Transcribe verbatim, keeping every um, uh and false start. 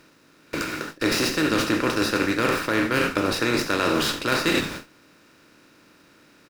Existen dos tipos de servidor Firebird para ser instalados: Classic